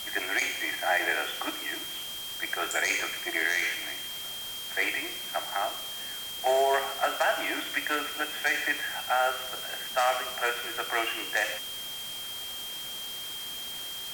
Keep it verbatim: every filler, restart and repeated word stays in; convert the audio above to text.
You can read this either as good news, because the rate of deterioration is fading somehow, or as bad news, because, let's face it, as a starving person is approaching death.